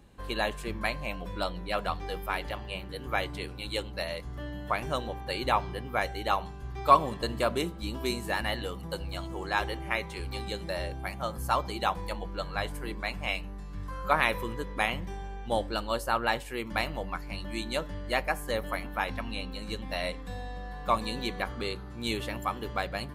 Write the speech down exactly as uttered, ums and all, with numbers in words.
khi livestream bán hàng một lần dao động từ vài trăm ngàn đến vài triệu nhân dân tệ, khoảng hơn một tỷ đồng đến vài tỷ đồng. Có nguồn tin cho biết diễn viên Giả Nải Lượng từng nhận thù lao đến hai triệu nhân dân tệ, khoảng hơn sáu tỷ đồng cho một lần livestream bán hàng. Có hai phương thức bán. Một là ngôi sao livestream bán một mặt hàng duy nhất, giá cát xê khoảng vài trăm ngàn nhân dân tệ. Còn những dịp đặc biệt, nhiều sản phẩm được bày bán